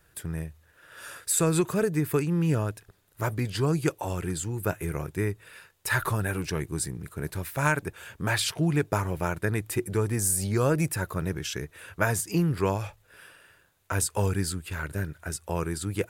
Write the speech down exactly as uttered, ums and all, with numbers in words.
تونه. سازوکار دفاعی میاد و به جای آرزو و اراده تکانه رو جایگزین میکنه تا فرد مشغول برآوردن تعداد زیادی تکانه بشه و از این راه از آرزو کردن، از آرزوی